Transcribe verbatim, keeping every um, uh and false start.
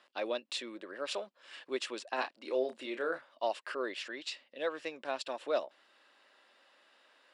I went to the rehearsal, which was at the old theater off Curry Street, and everything passed off well.